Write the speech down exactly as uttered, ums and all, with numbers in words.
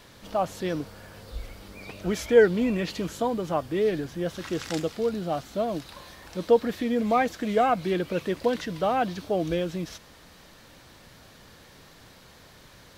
Está sendo o extermínio, a extinção das abelhas e essa questão da polinização, eu estou preferindo mais criar abelha para ter quantidade de colmeias em si.